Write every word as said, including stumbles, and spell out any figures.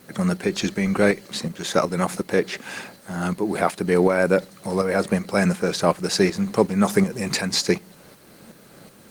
On the pitch has been great. Seems to have settled in off the pitch, uh, but we have to be aware that although he has been playing the first half of the season, probably nothing at the intensity